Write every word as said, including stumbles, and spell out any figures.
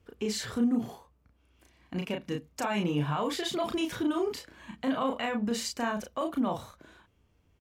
is genoeg. En ik heb de tiny houses nog niet genoemd. En oh, er bestaat ook nog